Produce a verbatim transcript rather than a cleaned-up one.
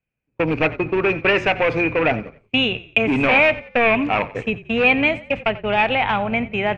Con mi factura impresa puedo seguir cobrando. Sí, excepto no. ah, okay. si tienes que facturarle a una entidad